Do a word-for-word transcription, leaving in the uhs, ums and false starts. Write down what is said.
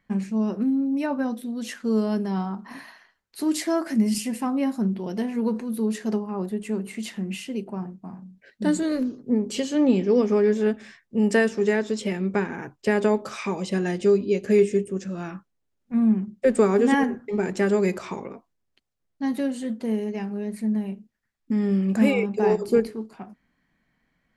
想说，嗯，要不要租车呢？租车肯定是方便很多，但是如果不租车的话，我就只有去城市里逛一逛。嗯。但是，嗯，其实你如果说就是嗯，在暑假之前把驾照考下来，就也可以去租车啊。嗯，最主要就是那先把驾照给考了。那就是得两个月之内，嗯，可以嗯，把 就 G 就 two 考。